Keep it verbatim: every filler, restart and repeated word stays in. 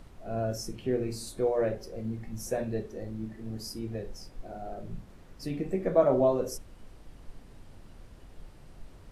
uh, securely store it, and you can send it and you can receive it. Um, so you can think about a wallet